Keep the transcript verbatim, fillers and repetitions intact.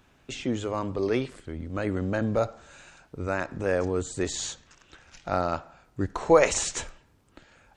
issues of unbelief. You may remember that there was this uh, request